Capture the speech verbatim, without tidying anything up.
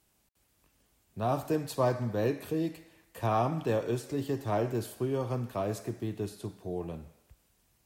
Nach dem Zweiten Weltkrieg kam der östliche Teil des früheren Kreisgebietes zu Polen.